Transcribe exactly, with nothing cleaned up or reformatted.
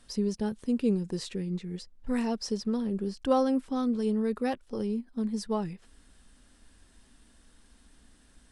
Perhaps he was not thinking of the strangers. Perhaps his mind was dwelling fondly and regretfully on his wife.